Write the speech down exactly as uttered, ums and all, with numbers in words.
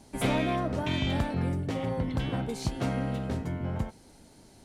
空はかぐも眩しい